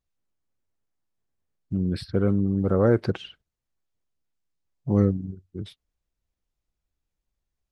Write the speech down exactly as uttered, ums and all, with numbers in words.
بنستلم رواتر و